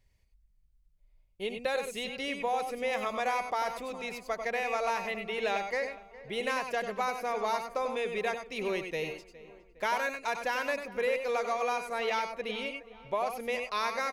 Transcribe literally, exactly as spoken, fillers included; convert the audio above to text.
intercity बसमे हमरा पाछू दिस पकड़यवला हैंडिलक बिना चढ़बासँ वास्तवमे विरक्ति होइत अछि, कारण अचानक ब्रेक लगौलासँ यात्री बसमे आगाँ